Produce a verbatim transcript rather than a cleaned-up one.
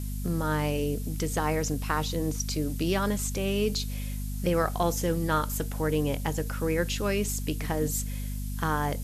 my desires and passions to be on a stage, they were also not supporting it as a career choice because uh,